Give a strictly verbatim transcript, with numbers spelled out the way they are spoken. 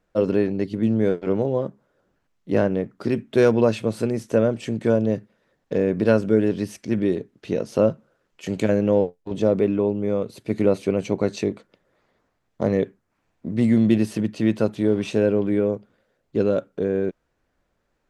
vardır elindeki bilmiyorum ama yani kriptoya bulaşmasını istemem çünkü hani e, biraz böyle riskli bir piyasa. Çünkü hani ne olacağı belli olmuyor. Spekülasyona çok açık. Hani bir gün birisi bir tweet atıyor, bir şeyler oluyor ya da e,